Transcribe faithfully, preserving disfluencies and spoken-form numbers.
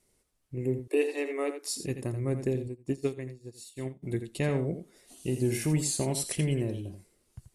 Le Behemoth est un modèle de désorganisation, de chaos et de jouissance criminelle.